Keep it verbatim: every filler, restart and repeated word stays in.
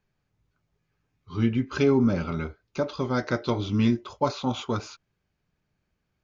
Rue du Pré Aux Merles, quatre-vingt-quatorze mille trois cent soixante